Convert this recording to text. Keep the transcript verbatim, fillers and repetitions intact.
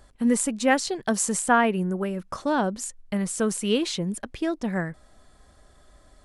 and the suggestion of society in the way of clubs and associations appealed to her.